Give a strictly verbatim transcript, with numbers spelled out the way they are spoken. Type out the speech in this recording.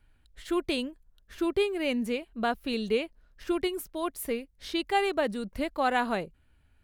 Shooting, shooting রেঞ্জে বা ফিল্ডে, শ্যুটিং স্পোর্টসে, শিকারে বা যুদ্ধে করা হয়।